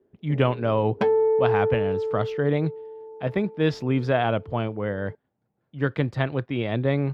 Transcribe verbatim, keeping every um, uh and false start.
you don't know what happened and it's frustrating. I think this leaves it at a point where you're content with the ending,